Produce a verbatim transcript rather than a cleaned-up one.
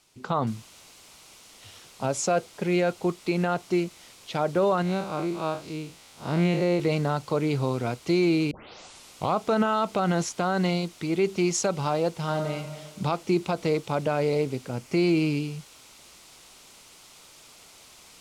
come. Asatria kutinati chado anya anya kori horati. Apana panastane piriti sabhayathane bhakti pate padaye vikati.